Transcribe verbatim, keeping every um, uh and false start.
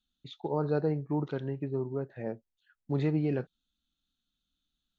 इसको और ज्यादा इंक्लूड करने की जरूरत है। मुझे भी ये लगता